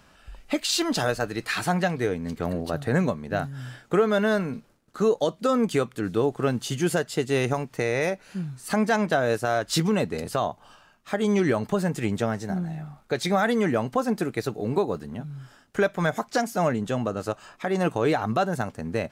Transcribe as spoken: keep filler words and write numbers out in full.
핵심 자회사들이 다 상장되어 있는 경우가 그렇죠. 되는 겁니다. 음. 그러면은 그 어떤 기업들도 그런 지주사 체제 형태의 음. 상장 자회사 지분에 대해서 할인율 영 퍼센트를 인정하진 않아요. 음. 그러니까 지금 할인율 영 퍼센트로 계속 온 거거든요. 음. 플랫폼의 확장성을 인정받아서 할인을 거의 안 받은 상태인데